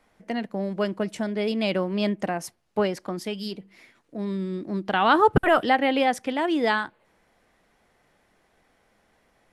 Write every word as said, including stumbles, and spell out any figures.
tener como un buen colchón de dinero mientras puedes conseguir un, un trabajo, pero la realidad es que la vida